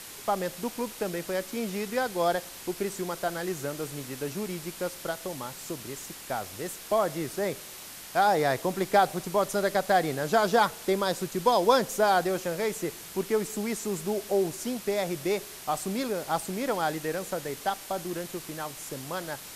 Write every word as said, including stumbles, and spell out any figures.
O equipamento do clube também foi atingido e agora o Criciúma está analisando as medidas jurídicas para tomar sobre esse caso. Vê se pode isso, hein? Ai, ai, complicado, futebol de Santa Catarina. Já, já, tem mais futebol? Antes, a The Ocean Race, porque os suíços do Holcim P R B assumiram, assumiram a liderança da etapa durante o final de semana